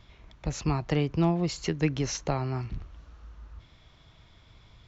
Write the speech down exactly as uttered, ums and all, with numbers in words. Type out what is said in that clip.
посмотреть новости дагестана